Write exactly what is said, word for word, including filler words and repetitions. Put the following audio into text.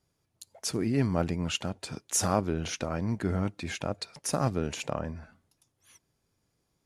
Zur ehemaligen Stadt Zavelstein gehört die Stadt Zavelstein.